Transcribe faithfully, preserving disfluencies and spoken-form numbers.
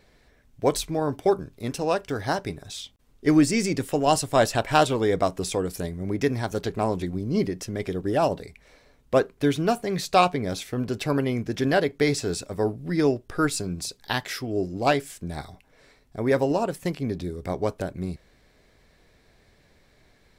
What's more important, intellect or happiness? It was easy to philosophize haphazardly about this sort of thing when we didn't have the technology we needed to make it a reality. But there's nothing stopping us from determining the genetic basis of a real person's actual life now. And we have a lot of thinking to do about what that means.